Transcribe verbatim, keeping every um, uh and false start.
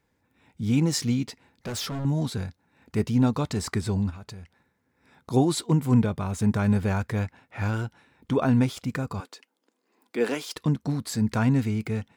Jenes Lied, das schon Mose, der Diener Gottes, gesungen hatte. Groß und wunderbar sind deine Werke, Herr, du allmächtiger Gott. Gerecht und gut sind deine Wege,